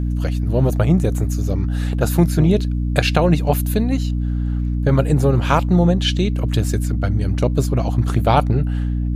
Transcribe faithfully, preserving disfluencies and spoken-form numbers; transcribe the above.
sprechen. Wollen wir uns mal hinsetzen zusammen? Das funktioniert erstaunlich oft, finde ich, wenn man in so einem harten Moment steht, ob das jetzt bei mir im Job ist oder auch im Privaten.